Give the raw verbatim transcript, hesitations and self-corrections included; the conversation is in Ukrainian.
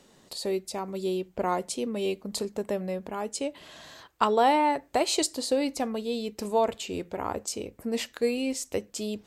стосується моєї праці, моєї консультативної праці, але те, що стосується моєї творчої праці, книжки, статті,